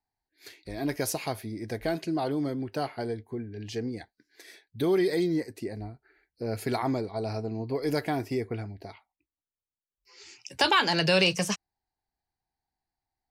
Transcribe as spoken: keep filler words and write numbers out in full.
يعني أنا كصحفي إذا كانت المعلومة متاحة للكل للجميع، دوري أين يأتي أنا في العمل على هذا الموضوع إذا كانت هي كلها متاحة؟ طبعا أنا دوري كصحفي